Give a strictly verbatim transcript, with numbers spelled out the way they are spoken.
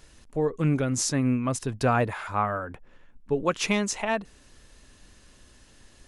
Poor Ungun Singh must have died hard, but what chance had